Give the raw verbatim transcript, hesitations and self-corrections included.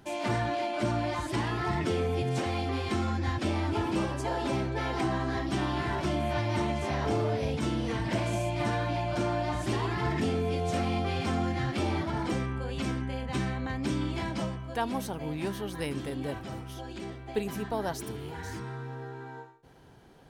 Estamos orgullosos de entendernos. Principado de Asturias.